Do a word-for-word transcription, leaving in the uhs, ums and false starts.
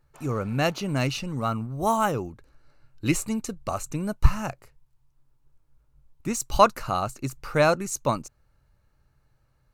your imagination run wild, listening to Busting the Pack. This podcast is proudly sponsored